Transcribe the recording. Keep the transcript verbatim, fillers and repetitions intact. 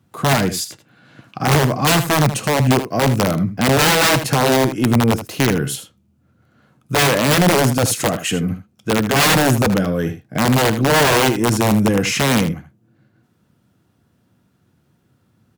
Christ, I have often told you of them, and now I tell you even with tears. Their end is destruction, their God is the belly, and their glory is in their shame.